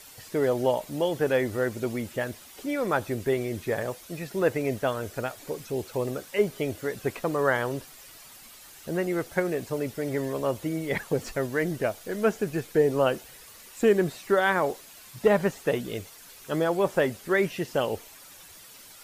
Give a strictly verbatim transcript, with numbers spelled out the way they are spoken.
story a lot, mulled it over over the weekend. Can you imagine being in jail and just living and dying for that futsal tournament, aching for it to come around? And then your opponent's only bringing Ronaldinho as a ringer. It must have just been like seeing him straight out. Devastating. I mean, I will say, brace yourself.